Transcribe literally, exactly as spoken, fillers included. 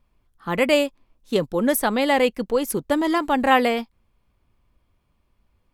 அடடே, என் பொண்ணு சமையலறைக்கு போய் சுத்தமெல்லாம் பண்றாளே.